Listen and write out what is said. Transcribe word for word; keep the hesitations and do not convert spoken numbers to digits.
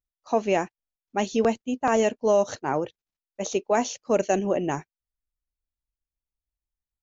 Cofia, mae hi wedi dau o'r gloch nawr, felly gwell cwrdd â nhw yna.